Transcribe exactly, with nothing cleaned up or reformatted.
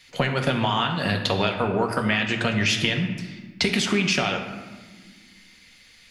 Point with Iman uh, to let her work her magic on your skin. Take a screenshot of it.